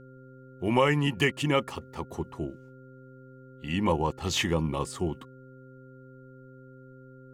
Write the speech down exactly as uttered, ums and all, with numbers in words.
お前にできなかったことを今私がなそうと。